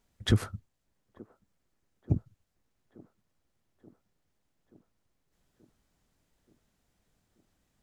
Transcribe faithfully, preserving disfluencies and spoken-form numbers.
شوف.